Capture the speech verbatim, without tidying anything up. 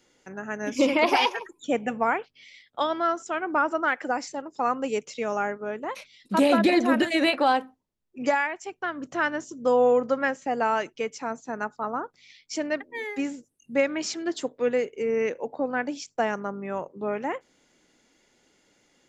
Yani hani sürekli kedi var. Ondan sonra bazen arkadaşlarını falan da getiriyorlar böyle. Hatta gel gel burada tanesi, bebek var. Gerçekten bir tanesi doğurdu mesela geçen sene falan. Şimdi biz benim eşim de çok böyle e, o konularda hiç dayanamıyor böyle.